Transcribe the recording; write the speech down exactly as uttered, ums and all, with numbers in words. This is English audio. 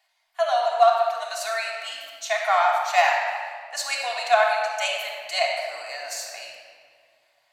Hello and welcome to the Missouri Beef Checkoff Chat. This week we'll be talking to David Dick, who is a